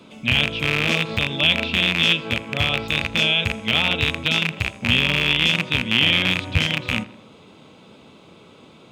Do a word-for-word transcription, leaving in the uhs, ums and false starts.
Natural selection is the process that got it done. Millions of years turn some